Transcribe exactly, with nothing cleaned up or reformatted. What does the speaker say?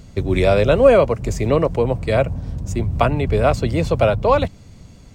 seguridad de la nueva, porque si no nos podemos quedar sin pan ni pedazo, y eso para todas las